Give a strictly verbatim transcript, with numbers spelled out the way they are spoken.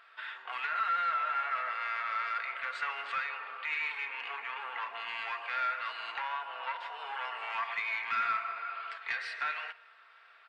أولئك سوف يؤتيهم أجورهم وكان الله غفورا رحيما. يسأل